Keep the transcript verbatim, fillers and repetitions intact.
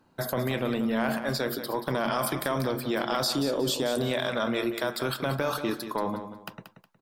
van meer dan een jaar en zijn vertrokken naar Afrika om dan via Azië, Oceanië en Amerika terug naar België te komen.